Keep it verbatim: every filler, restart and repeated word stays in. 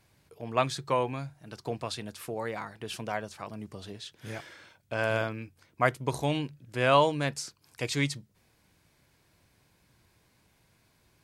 om langs te komen. En dat komt pas in het voorjaar. Dus vandaar dat het verhaal er nu pas is. Ja. Um, maar het begon wel met... Kijk, zoiets...